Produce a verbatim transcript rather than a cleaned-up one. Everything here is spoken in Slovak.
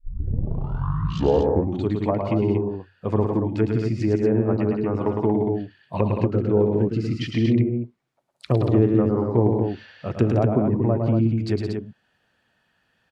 zákon, ktorý platil v roku dvetisícjeden na devätnásť rokov, alebo teda do dvetisícštyri, alebo devätnásť rokov, a ten zákon neplatí, kde